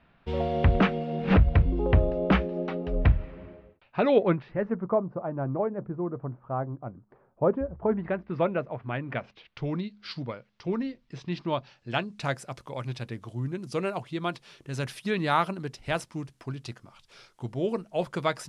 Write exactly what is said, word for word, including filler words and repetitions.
Hallo und herzlich willkommen zu einer neuen Episode von Fragen an. Heute freue ich mich ganz besonders auf meinen Gast, Toni Schuberl. Toni ist nicht nur Landtagsabgeordneter der Grünen, sondern auch jemand, der seit vielen Jahren mit Herzblut Politik macht. Geboren, aufgewachsen